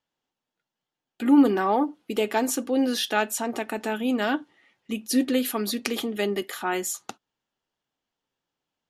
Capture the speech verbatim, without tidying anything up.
Blumenau, wie der ganze Bundesstaat Santa Catarina, liegt südlich vom Südlichen Wendekreis.